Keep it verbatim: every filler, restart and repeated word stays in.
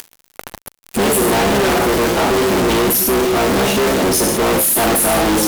This is why the Republican leads to partnership and supports some farmers.